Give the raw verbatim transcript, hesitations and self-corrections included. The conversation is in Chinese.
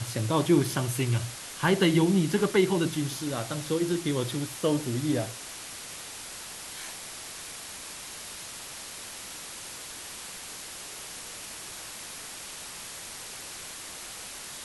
想到就伤心啊，还得有你这个背后的军师啊，当时候一直给我出馊主意啊。